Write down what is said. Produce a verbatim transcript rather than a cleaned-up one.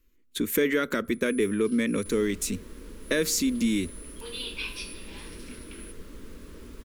to Federal Capital Development Authority (F C D A).